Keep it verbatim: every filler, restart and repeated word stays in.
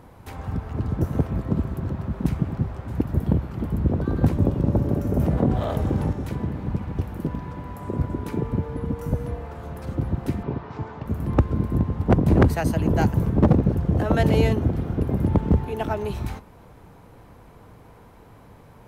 Sasalita. Tama na yun. Yun na kami.